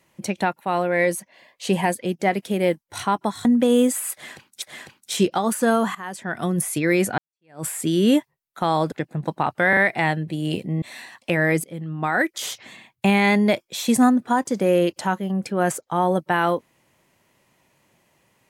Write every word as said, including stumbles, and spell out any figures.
TikTok followers. She has a dedicated Papa fan base. She also has her own series on T L C called Pimple Popper, and the airs in March. And she's on the pod today talking to us all about